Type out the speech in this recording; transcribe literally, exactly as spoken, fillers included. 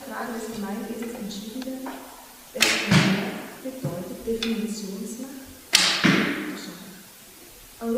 Fragen des Gemeinwesens entschieden werden. Es bedeutet Definitionsmacht.